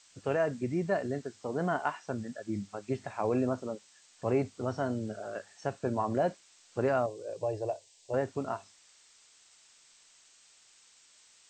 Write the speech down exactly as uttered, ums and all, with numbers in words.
الطريقه الجديده اللي انت تستخدمها احسن من القديم، ما تجيش تحول لي مثلا طريقه مثلا آه، حساب في المعاملات طريقه بايظه، لا طريقه تكون احسن.